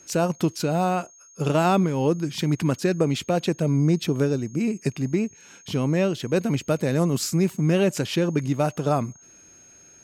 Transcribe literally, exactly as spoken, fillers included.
יצר תוצאה רעה מאוד, שמתמצאת במשפט שתמיד שובר ליבי, את ליבי, שאומר שבית המשפט העליון הוא סניף מרץ אשר בגבעת רם.